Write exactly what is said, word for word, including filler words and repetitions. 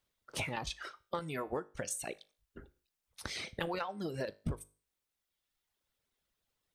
cache on your WordPress site. Now we all know that